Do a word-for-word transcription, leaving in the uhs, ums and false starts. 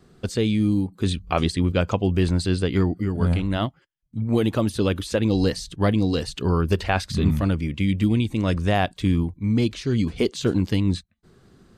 let's say you, because obviously we've got a couple of businesses that you're you're working yeah. now. When it comes to like setting a list, writing a list, or the tasks mm. in front of you, do you do anything like that to make sure you hit certain things